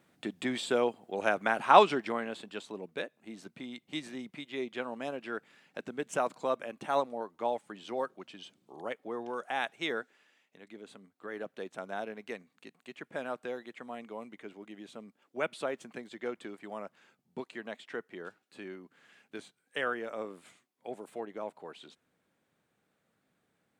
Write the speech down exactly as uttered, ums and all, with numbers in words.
to do so. We'll have Matt Hauser join us in just a little bit. He's the P, he's the P G A General Manager at the Mid-South Club and Talamore Golf Resort, which is right where we're at here. And he'll give us some great updates on that. And again, get get your pen out there, get your mind going, because we'll give you some websites and things to go to if you want to book your next trip here to this area of over forty golf courses.